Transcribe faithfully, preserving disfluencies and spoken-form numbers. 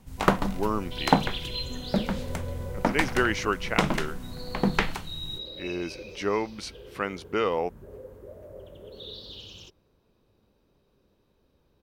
worm people. Now, today's very short chapter is Job's friend's bill